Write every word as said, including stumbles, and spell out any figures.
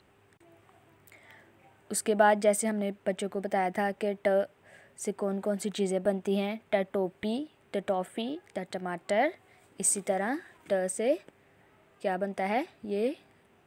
उसके बाद जैसे हमने बच्चों को बताया था कि ट से कौन कौन सी चीज़ें बनती हैं, ट टोपी, ट टॉफ़ी, ट टमाटर। इसी तरह ट से क्या बनता है, ये